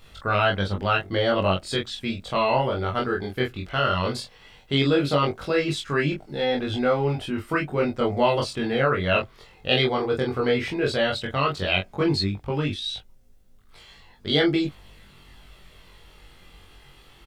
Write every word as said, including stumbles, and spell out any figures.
Described as a black male about six feet tall and one hundred fifty pounds. He lives on Clay Street and is known to frequent the Wollaston area. Anyone with information is asked to contact Quincy Police. The M B